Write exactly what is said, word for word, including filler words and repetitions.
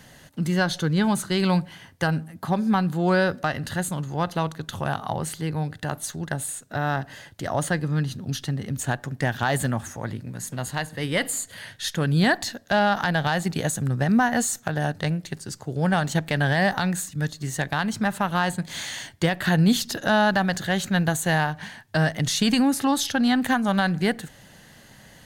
In dieser Stornierungsregelung, dann kommt man wohl bei Interessen- und wortlautgetreuer Auslegung dazu, dass äh, die außergewöhnlichen Umstände im Zeitpunkt der Reise noch vorliegen müssen. Das heißt, wer jetzt storniert äh, eine Reise, die erst im November ist, weil er denkt, jetzt ist Corona und ich habe generell Angst, ich möchte dieses Jahr gar nicht mehr verreisen, der kann nicht äh, damit rechnen, dass er äh, entschädigungslos stornieren kann, sondern wird